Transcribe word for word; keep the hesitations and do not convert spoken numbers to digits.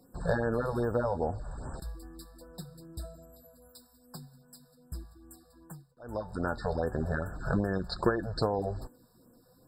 and readily available. I love the natural lighting here. I mean, it's great until